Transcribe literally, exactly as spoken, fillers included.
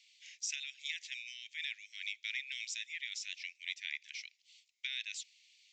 صلاحیت معاون روحانی برای نامزدی ریاست جمهوری تایید نشد. بعد از